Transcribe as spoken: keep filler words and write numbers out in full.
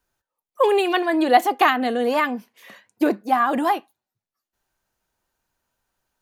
พรุ่งนี้มันวันหยุดราชการน่ะรู้หรือยังหยุดยาวด้วย